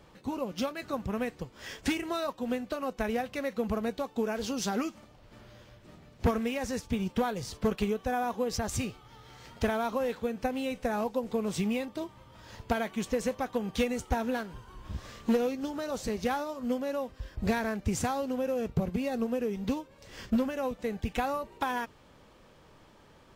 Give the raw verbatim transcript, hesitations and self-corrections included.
Juro, yo me comprometo. Firmo documento notarial que me comprometo a curar su salud por medidas espirituales, porque yo trabajo es así. Trabajo de cuenta mía y trabajo con conocimiento para que usted sepa con quién está hablando. Le doy número sellado, número garantizado, número de por vida, número hindú, número autenticado para...